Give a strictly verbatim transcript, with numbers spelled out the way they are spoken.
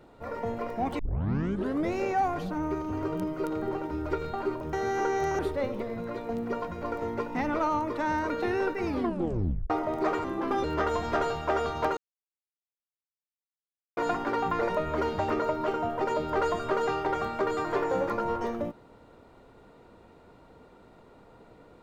Won't you lend me your song? I'll stay here and a long time to be.